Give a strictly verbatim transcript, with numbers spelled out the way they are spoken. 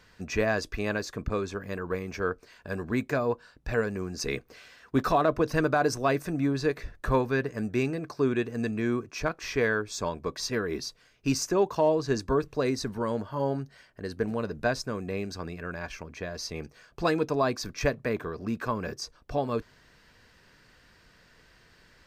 jazz pianist, composer, and arranger Enrico Pieranunzi. We caught up with him about his life in music, COVID, and being included in the new Chuck Scher songbook series. He still calls his birthplace of Rome home and has been one of the best-known names on the international jazz scene, playing with the likes of Chet Baker, Lee Konitz, Paul Mo...